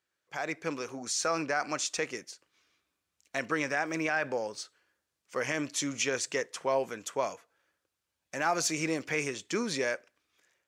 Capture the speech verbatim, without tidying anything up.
Paddy Pimblett, who's selling that much tickets and bringing that many eyeballs, for him to just get twelve and twelve. And obviously he didn't pay his dues yet,